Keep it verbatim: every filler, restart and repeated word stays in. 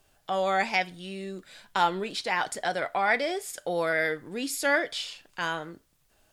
Or have you um, reached out to other artists or research? Um,